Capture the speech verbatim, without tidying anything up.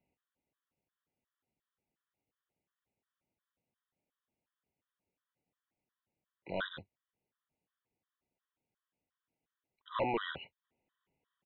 Hamburger.